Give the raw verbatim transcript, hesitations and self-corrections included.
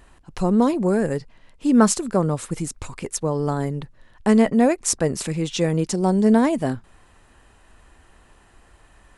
Upon my word, he must have gone off with his pockets well lined, and at no expense for his journey to London either.